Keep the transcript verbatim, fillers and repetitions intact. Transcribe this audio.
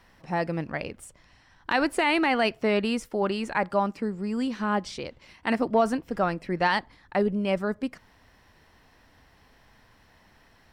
Pergament reads, I would say my late thirties, forties, I'd gone through really hard shit. And if it wasn't for going through that, I would never have become